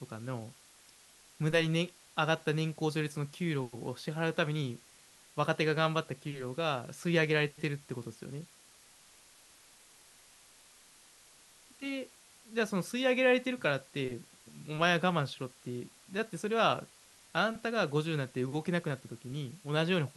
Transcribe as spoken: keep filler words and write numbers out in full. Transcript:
とかの無駄に、ね、上がった年功序列の給料を支払うために若手が頑張った給料が吸い上げられてるってことですよね。で、じゃあその吸い上げられてるからってお前は我慢しろって、だってそれはあんたがごじゅうになって動けなくなった時に同じように